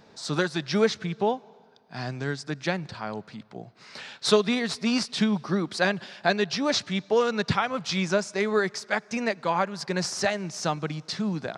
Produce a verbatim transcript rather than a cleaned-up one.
So there's the Jewish people, and there's the Gentile people. So there's these two groups. And, and the Jewish people, in the time of Jesus, they were expecting that God was going to send somebody to them.